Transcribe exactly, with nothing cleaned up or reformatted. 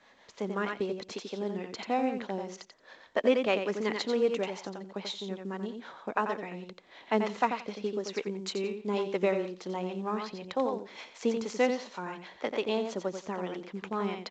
There might be a particular note to her enclosed, but Lydgate was naturally addressed on the question of money or other aid, and the fact that he was written to, nay, the very delay in writing at all, seemed to certify that the answer was thoroughly compliant.